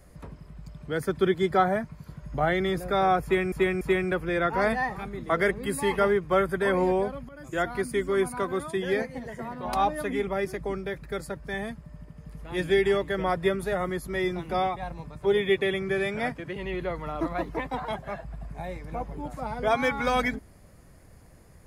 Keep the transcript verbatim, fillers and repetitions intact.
वैसे तुर्की का है, भाई ने इसका सी एन एफ ले रखा है। अगर किसी का भी बर्थडे हो या किसी को इसका कुछ चाहिए तो आप शकील भाई से कांटेक्ट कर सकते हैं। इस वीडियो के माध्यम से हम इसमें इनका पूरी डिटेलिंग दे देंगे। ब्लॉग